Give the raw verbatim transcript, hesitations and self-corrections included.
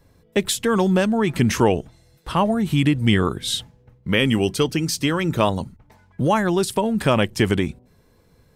external memory control, power heated mirrors, manual tilting steering column, wireless phone connectivity.